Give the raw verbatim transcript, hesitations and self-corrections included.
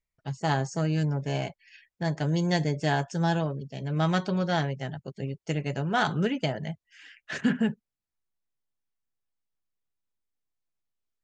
かさ、そういうので、なんかみんなでじゃあ集まろうみたいな、ママ友だみたいなこと言ってるけど、まあ無理だよね。